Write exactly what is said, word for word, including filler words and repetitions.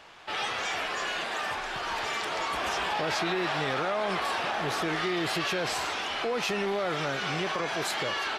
Последний раунд. И Сергею сейчас очень важно не пропускать.